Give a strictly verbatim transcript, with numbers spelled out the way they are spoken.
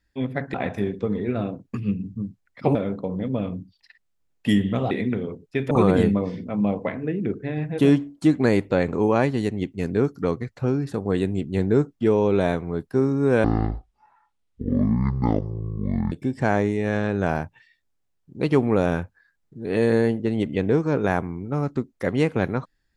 Phát lại thì tôi nghĩ là không thể, còn nếu mà kìm nó lại triển được chứ Đúng đâu có cái gì rồi, mà mà, mà quản lý được hết, hết á. chứ trước này toàn ưu ái cho doanh nghiệp nhà nước đồ các thứ, xong rồi doanh nghiệp nhà nước vô làm rồi cứ ờ, cứ khai ờ, là nói chung là ờ, doanh nghiệp nhà nước á, làm nó tôi cảm giác là nó